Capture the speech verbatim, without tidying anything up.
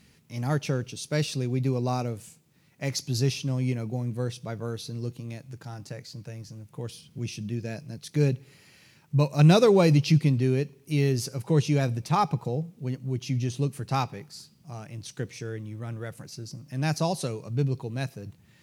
in our church especially, we do a lot of expositional, you know, going verse by verse and looking at the context and things. And, of course, we should do that, and that's good. But another way that you can do it is, of course, you have the topical, which you just look for topics uh, in Scripture and you run references. And, and that's also a biblical method.